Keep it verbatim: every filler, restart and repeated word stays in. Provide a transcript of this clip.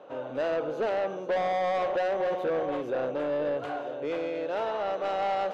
نبضم با دم تو میزنه اینم